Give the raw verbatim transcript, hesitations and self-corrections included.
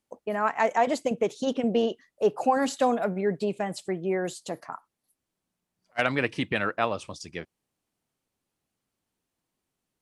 You know, I, I just think that he can be a cornerstone of your defense for years to come. All right, I'm going to keep in. Ellis wants to give.